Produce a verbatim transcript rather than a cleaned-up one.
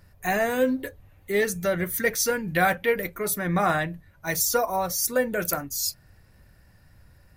And as the reflection darted across my mind, I saw a slender chance.